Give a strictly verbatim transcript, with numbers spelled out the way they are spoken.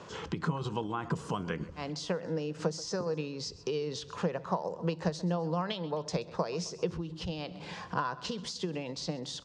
because of a lack of funding. And certainly facilities is critical, because no learning will take place if we can't uh, keep students in school.